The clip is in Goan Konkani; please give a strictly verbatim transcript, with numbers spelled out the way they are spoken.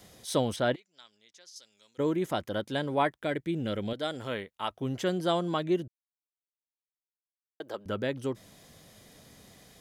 संवसारीक नामनेच्या संगमरवरी फातरांतल्यान वाट काडपी नर्मदा न्हंय आकुंचन जावन मागीर धबधब्याक जोडटा.